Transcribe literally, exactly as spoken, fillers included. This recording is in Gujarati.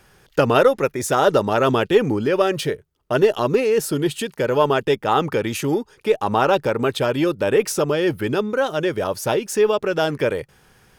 તમારો પ્રતિસાદ અમારા માટે મૂલ્યવાન છે, અને અમે એ સુનિશ્ચિત કરવા માટે કામ કરીશું કે અમારા કર્મચારીઓ દરેક સમયે વિનમ્ર અને વ્યાવસાયિક સેવા પ્રદાન કરે.